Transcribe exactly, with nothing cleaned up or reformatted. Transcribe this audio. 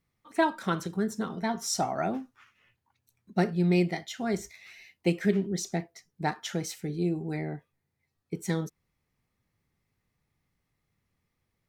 without consequence, not without sorrow, but you made that choice. They couldn't respect that choice for you, where it sounds